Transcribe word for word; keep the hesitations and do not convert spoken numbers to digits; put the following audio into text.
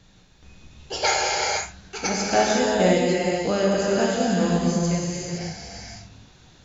расскажи пять ой расскажи новости